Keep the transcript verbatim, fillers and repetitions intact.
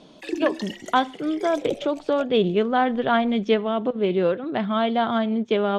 Yok, aslında be çok zor değil. Yıllardır aynı cevabı veriyorum ve hâlâ aynı cevabı